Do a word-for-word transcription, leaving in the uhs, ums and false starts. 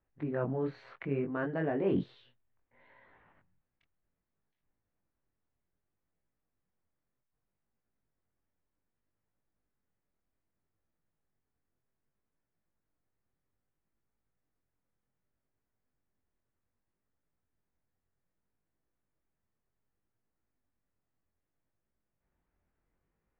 digamos, que manda la ley.